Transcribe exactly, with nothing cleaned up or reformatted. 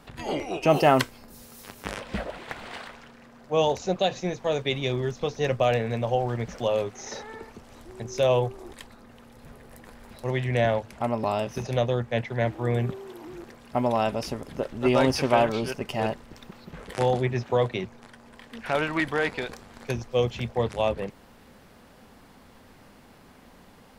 Jump down. Well, since I've seen this part of the video, we were supposed to hit a button and then the whole room explodes. And so, what do we do now? I'm alive. Is this another adventure map ruined? I'm alive. I sur the the only survivor was the cat. Well, we just broke it. How did we break it? Because Bochi poured lava in.